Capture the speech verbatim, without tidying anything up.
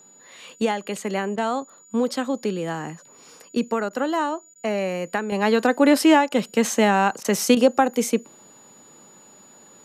y al que se le han dado muchas utilidades. Y por otro lado, eh, también hay otra curiosidad, que es que se, ha, se sigue participando